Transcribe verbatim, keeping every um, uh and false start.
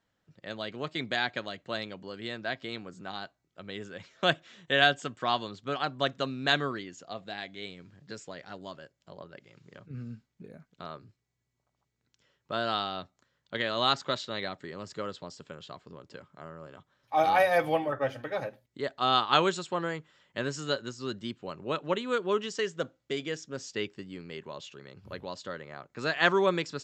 And like looking back at like playing Oblivion, that game was not amazing. Like it had some problems, but I like the memories of that game. Just like I love it. I love that game. You know? Mm-hmm. Yeah. Um. But uh, okay. The last question I got for you, unless Godus wants to finish off with one too. I don't really know. I, um, I have one more question, but go ahead. Yeah. Uh, I was just wondering, and this is a this is a deep one. What what do you what would you say is the biggest mistake that you made while streaming, like while starting out? Because everyone makes mistakes.